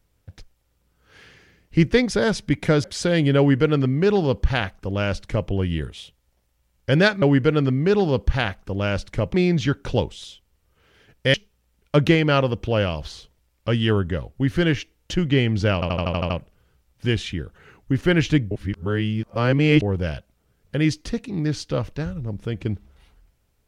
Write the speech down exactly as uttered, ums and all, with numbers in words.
He thinks S because saying, you know, we've been in the middle of the pack the last couple of years. And that, no, we've been in the middle of the pack the last couple means you're close. And a game out of the playoffs a year ago. We finished two games out, out, out this year. We finished a I mean for that. And he's ticking this stuff down, and I'm thinking,